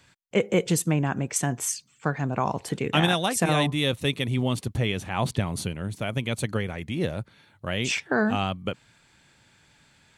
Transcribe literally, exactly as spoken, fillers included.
it, it just may not make sense for him at all to do that. I mean, I like so, the idea of thinking he wants to pay his house down sooner. So I think that's a great idea, right? Sure. Uh, but